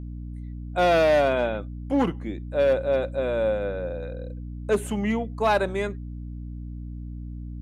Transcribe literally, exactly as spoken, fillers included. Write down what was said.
Uh, porque uh, uh, uh, assumiu claramente